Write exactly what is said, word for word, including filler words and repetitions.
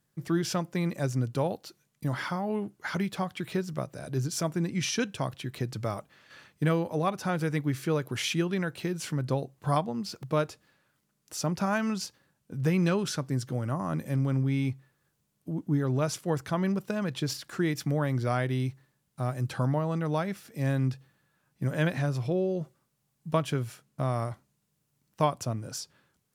through something as an adult, you know, how, how do you talk to your kids about that? Is it something that you should talk to your kids about? You know, a lot of times I think we feel like we're shielding our kids from adult problems, but sometimes they know something's going on. And when we, we are less forthcoming with them, it just creates more anxiety uh, and turmoil in their life. And, you know, Emmett has a whole bunch of uh, thoughts on this.